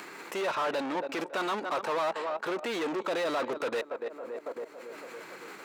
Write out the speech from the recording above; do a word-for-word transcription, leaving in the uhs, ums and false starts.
ಭಕ್ತಿಯ ಹಾಡನ್ನು ಕೀರ್ತನಂ ಅಥವಾ ಕೃತಿ ಎಂದು ಕರೆಯಲಾಗುತ್ತದೆ.